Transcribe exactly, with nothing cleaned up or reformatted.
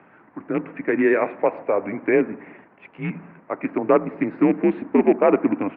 Portanto, ficaria afastado, em tese, de que a questão da abstenção fosse provocada pelo transtorno.